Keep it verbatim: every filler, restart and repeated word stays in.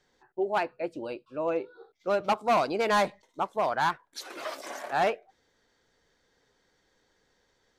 thu hoạch cái chuối rồi rồi bóc vỏ như thế này, bóc vỏ ra đấy.